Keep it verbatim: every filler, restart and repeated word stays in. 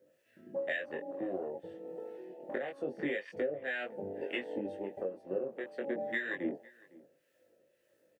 as it cools. You can also see I still have issues with those little bits of impurities